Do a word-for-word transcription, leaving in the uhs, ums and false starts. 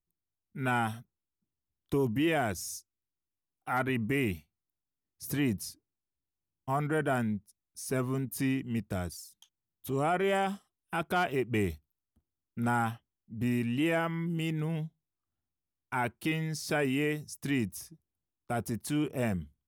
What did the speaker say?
na Tobias Aribe Street, one hundred seventy meters. Tụgharịa aka ekpe na Bilyaminu Akinsaye Street, thirty-two meters.